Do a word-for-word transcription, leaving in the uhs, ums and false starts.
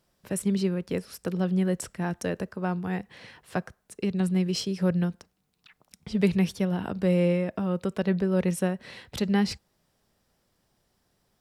ve svém životě zůstat hlavně lidská. To je taková moje fakt jedna z nejvyšších hodnot. Že bych nechtěla, aby to tady bylo ryze přednášky